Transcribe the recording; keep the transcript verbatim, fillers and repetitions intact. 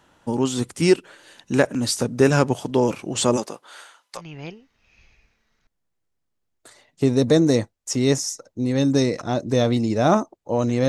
ورز كتير، لا نستبدلها بخضار وسلطة. طب Nivel. Que depende si es nivel de, a- de habilidad o nivel